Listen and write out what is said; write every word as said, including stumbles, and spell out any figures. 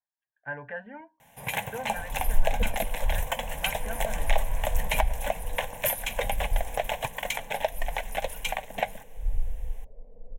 À l'occasion, il donne la réplique à sa sœur, l'actrice Marcia Favela.